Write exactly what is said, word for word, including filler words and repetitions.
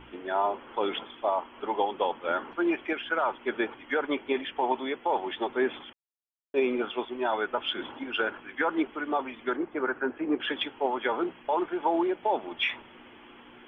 dnia, to już trwa drugą dobę. To nie jest pierwszy raz, kiedy zbiornik Nielisz powoduje powódź. No to jest i niezrozumiałe dla wszystkich, że zbiornik, który ma być zbiornikiem retencyjnym przeciwpowodziowym, on wywołuje powódź.